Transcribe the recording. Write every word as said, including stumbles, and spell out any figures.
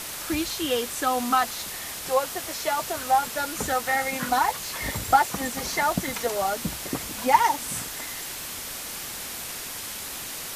appreciate so much. Dogs at the shelter love them so very much. Buster's a shelter dog. Yes.